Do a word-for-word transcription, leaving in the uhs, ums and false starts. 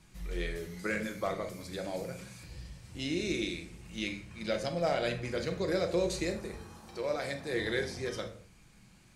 eh, Brenes Barba, como se llama ahora, y, y, y lanzamos la, la invitación cordial a todo Occidente, toda la gente de Grecia,